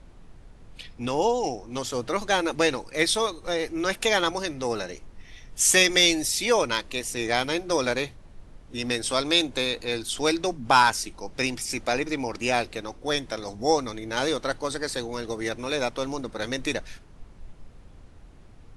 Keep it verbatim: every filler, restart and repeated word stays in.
No, nosotros ganamos, bueno, eso eh, no es que ganamos en dólares. Se menciona que se gana en dólares y mensualmente el sueldo básico, principal y primordial, que no cuentan los bonos ni nada de otras cosas que según el gobierno le da a todo el mundo, pero es mentira.